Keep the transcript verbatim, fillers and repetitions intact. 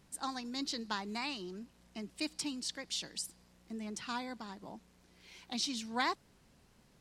It's only mentioned by name in fifteen scriptures in the entire Bible. And she's wrapped